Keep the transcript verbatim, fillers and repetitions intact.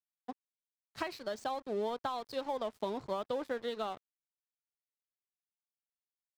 开始的消毒到最后的缝合都是这个